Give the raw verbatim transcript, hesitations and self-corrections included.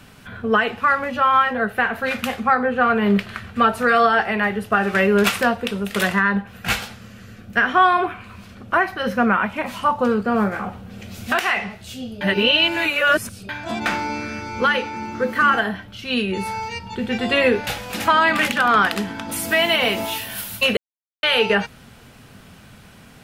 light Parmesan or fat-free Parmesan and mozzarella, and I just buy the regular stuff because that's what I had at home. I spit this gum out. I can't talk with this gum in my mouth. Okay. Jalapenos. Light ricotta cheese. Do do do do. Parmesan. Spinach. Egg.